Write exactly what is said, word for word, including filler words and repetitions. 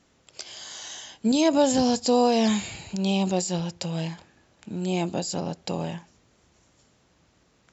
небо золотое небо золотое небо золотое